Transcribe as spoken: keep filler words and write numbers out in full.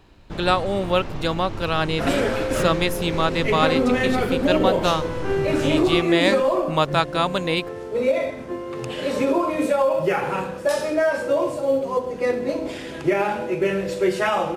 अगला होमवर्क जमा कराने दी समें सीमा दे बारे च किश फिकरमंद आं की जे में मता कम्म नेईं Meneer, is Jeroen nu zo? Ja. Staat u naast ons op de camping? Ja, ik ben speciaal.